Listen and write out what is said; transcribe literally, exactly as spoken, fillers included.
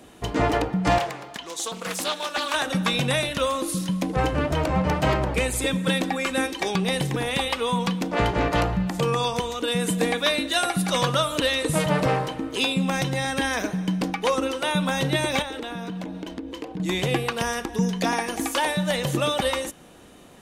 Los hombres somos los jardineros que siempre cuidan con esmero flores de bellos colores y mañana por la mañana llena tu casa de flores.